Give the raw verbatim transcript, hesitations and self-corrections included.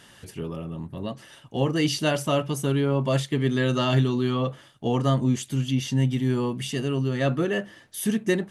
Götürüyorlar adamı falan. Orada işler sarpa sarıyor, başka birileri dahil oluyor. Oradan uyuşturucu işine giriyor, bir şeyler oluyor. Ya böyle sürüklenip